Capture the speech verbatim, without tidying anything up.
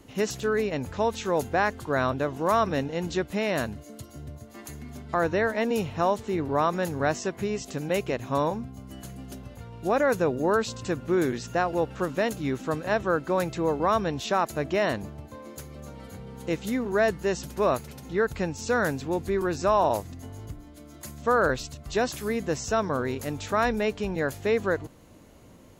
History and cultural background of ramen in Japan. Are there any healthy ramen recipes to make at home? What are the worst taboos that will prevent you from ever going to a ramen shop again? If you read this book, your concerns will be resolved. First, just read the summary and try making your favorite